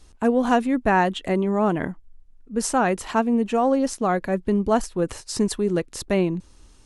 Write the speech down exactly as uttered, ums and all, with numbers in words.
I will have your badge and your honor. Besides, having the jolliest lark I've been blessed with since we licked Spain.